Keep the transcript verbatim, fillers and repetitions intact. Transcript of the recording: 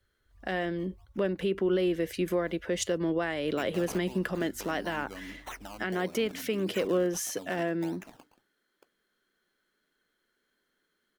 um, when people leave if you've already pushed them away. Like, he was making comments like that. And I did think it was... Um,